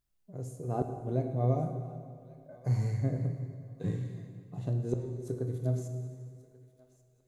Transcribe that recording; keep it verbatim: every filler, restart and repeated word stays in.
بس اتعلم ملاكمة بقى. عشان تزود ثقتي في نفسي.